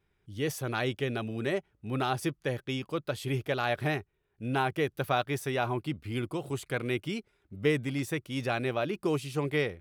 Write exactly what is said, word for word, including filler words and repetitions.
یہ صناعی کے نمونے مناسب تحقیق و تشریح کے لائق ہیں، نہ کہ اتفاقی سیاحوں کی بھیڑ کو خوش کرنے کی بے دلی سے کی جانے والی کوششوں کے۔